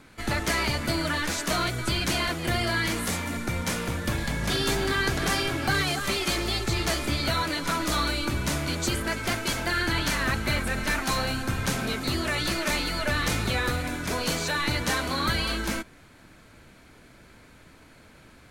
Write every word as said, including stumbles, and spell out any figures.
Какая дура, что тебе открылась, и накрывает переменчиво зеленой волной. Ты чисто капитана, я опять за кормой. Нет, Юра, Юра, Юра, я уезжаю домой.